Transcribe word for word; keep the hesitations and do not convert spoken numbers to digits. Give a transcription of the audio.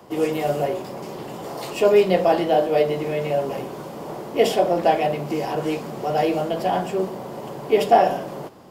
दिदीबहिनीहरूलाई सबै नेपाली दाजुभाइ दिदीबहिनीहरूलाई यस सफलताका निम्ति हार्दिक बधाई भन्न चाहन्छु। यस्ता